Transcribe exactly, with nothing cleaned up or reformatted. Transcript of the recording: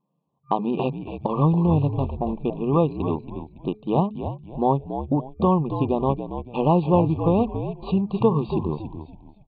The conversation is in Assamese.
আমি এক অৰণ্য এলেকাত সংকেত হেৰুৱাইছিলোঁ তেতিয়া মই উত্তৰ মিচিগানত হেৰাই যোৱাৰ বিষয়ে চিন্তিত হৈছিলোঁ।